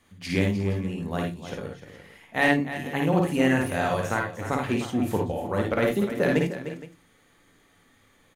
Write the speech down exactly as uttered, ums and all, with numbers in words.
genuinely like each other. And I know it's the N F L, it's not it's not high school football, right? But I think that makes